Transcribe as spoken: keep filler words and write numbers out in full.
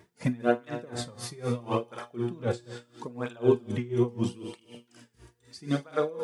generalmente asociado a otras culturas, como el laúd griego buzuki. Sin embargo,